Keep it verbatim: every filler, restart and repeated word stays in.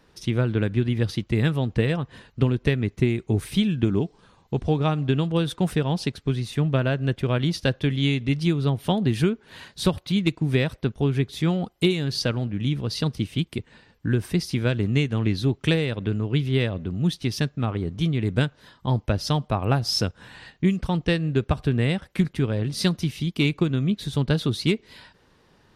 Festival de la biodiversité Inventaire, dont le thème était « Au fil de l'eau ». Au programme, de nombreuses conférences, expositions, balades naturalistes, ateliers dédiés aux enfants, des jeux, sorties, découvertes, projections et un salon du livre scientifique. Le festival est né dans les eaux claires de nos rivières de Moustier-Sainte-Marie à Digne-les-Bains en passant par l'Asse. Une trentaine de partenaires culturels, scientifiques et économiques se sont associés